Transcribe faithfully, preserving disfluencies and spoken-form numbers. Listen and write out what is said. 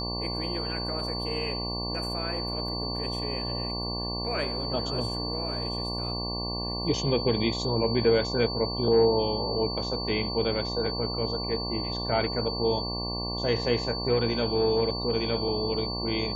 e quindi è una cosa che la fai proprio con piacere, ecco. Poi ognuno ha il suo e ci sta. Ecco. Io sono d'accordissimo, l'hobby deve essere proprio, o il passatempo deve essere qualcosa che ti scarica dopo sei sei sette ore di lavoro, otto ore di lavoro in cui